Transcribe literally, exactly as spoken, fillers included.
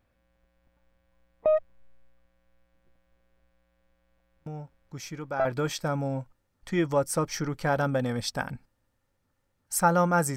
گوشی رو برداشتم و توی واتساپ شروع کردم به نوشتن. سلام عزیز